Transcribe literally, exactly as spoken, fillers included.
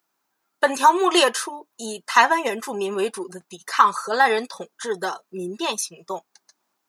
本条目列出以台湾原住民为主的抵抗荷兰人统治的民变行动。